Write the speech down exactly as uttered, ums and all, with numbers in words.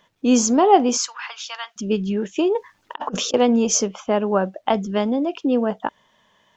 Yezmer ad yessewḥel kra n tvidyutin akked kra n yisebtar web, ad d-banen akken iwata.